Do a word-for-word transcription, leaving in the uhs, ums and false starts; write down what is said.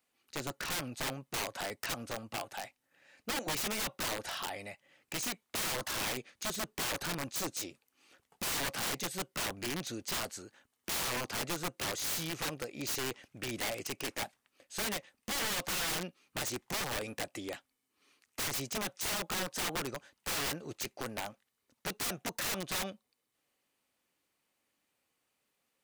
叫做抗中保台，抗中保台。那为什么要保台呢？其实保台就是保他们自己，保台就是保民主价值，保台就是保西方的一些未来的这个价值。所以呢，保护台湾嘛是保护因家己啊。但是这么糟糕糟糕来讲，台湾有一群人不但不抗中，